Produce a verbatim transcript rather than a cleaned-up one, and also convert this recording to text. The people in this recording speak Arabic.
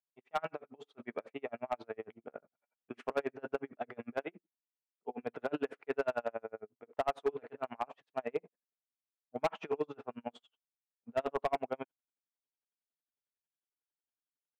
في عندك بُص بيبقى في أنواع زي ال الfry ده، ده بيبقى جمبري ومتغلف كده ببتاعة سودا كده ما أعرفش اسمها إيه ومحشي رُز في النُص، ده ده طعمه جامد.